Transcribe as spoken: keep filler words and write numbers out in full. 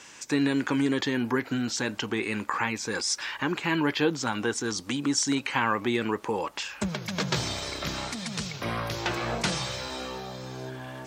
The Indian community in Britain said to be in crisis. I'm Ken Richards and this is B B C Caribbean Report.